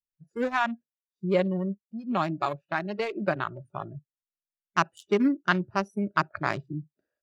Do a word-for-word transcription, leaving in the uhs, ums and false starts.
Sie hören hier nun die neuen Bausteine der Übernahmeformel. Abstimmen, anpassen, abgleichen.